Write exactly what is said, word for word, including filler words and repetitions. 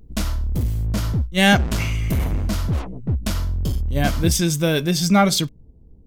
Yeah. Yeah, this is the, this is not a surprise.